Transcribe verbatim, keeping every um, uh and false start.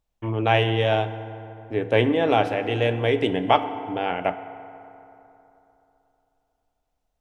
Hôm nay à, dự tính á là sẽ đi lên mấy tỉnh miền Bắc mà đặc